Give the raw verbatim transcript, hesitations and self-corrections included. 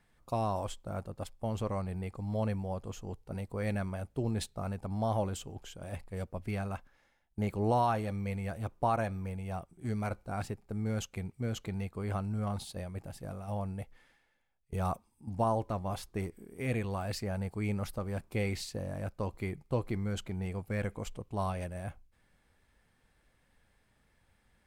kaaosta ja tota sponsoroinnin niin kuin monimuotoisuutta niin kuin enemmän ja tunnistaa niitä mahdollisuuksia ehkä jopa vielä niin kuin laajemmin ja, ja paremmin ja ymmärtää sitten myöskin, myöskin niin kuin ihan nyansseja, mitä siellä on, niin, ja valtavasti erilaisia niin kuin innostavia keissejä ja toki, toki myöskin niin kuin verkostot laajenee.